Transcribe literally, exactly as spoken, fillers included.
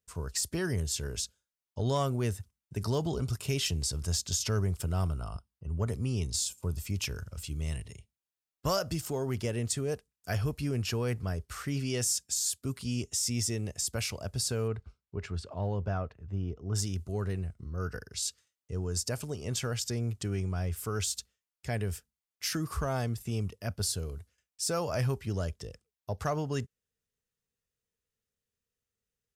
for experiencers, along with the global implications of this disturbing phenomena and what it means for the future of humanity. But before we get into it, I hope you enjoyed my previous spooky season special episode, which was all about the Lizzie Borden murders. It was definitely interesting doing my first kind of true crime themed episode, so I hope you liked it. I'll probably